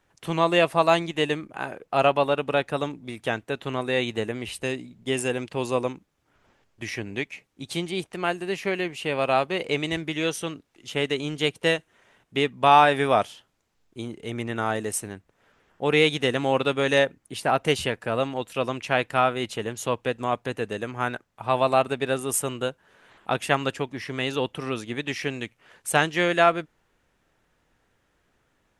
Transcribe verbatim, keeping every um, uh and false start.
Tunalı'ya falan gidelim. e, Arabaları bırakalım Bilkent'te. Tunalı'ya gidelim. İşte gezelim, tozalım düşündük. İkinci ihtimalde de şöyle bir şey var abi. Emin'in biliyorsun şeyde İncek'te bir bağ evi var. İn- Emin'in ailesinin. Oraya gidelim. Orada böyle işte ateş yakalım, oturalım, çay kahve içelim, sohbet muhabbet edelim. Hani havalarda biraz ısındı. Akşam da çok üşümeyiz, otururuz gibi düşündük. Sence öyle abi?